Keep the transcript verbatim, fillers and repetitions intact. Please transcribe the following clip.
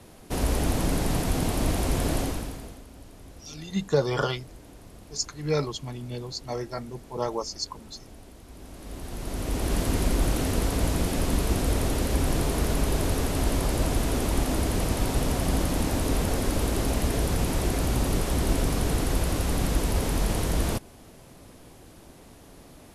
La lírica de Reid describe a los marineros navegando por aguas desconocidas.